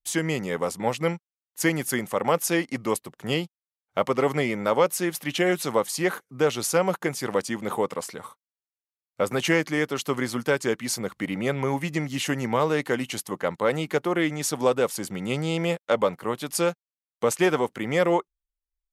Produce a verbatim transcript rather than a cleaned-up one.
все менее возможным, ценится информация и доступ к ней, а подрывные инновации встречаются во всех, даже самых консервативных отраслях. Означает ли это, что в результате описанных перемен мы увидим еще немалое количество компаний, которые, не совладав с изменениями, обанкротятся, последовав примеру